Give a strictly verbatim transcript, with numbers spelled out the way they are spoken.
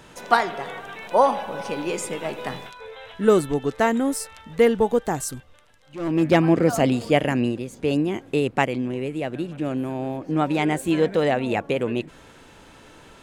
Espalda, ojo, Eliezer Gaitán. Los bogotanos del Bogotazo. Yo me llamo Rosalicia Ramírez Peña, eh, para el nueve de abril yo no, no había nacido todavía, pero me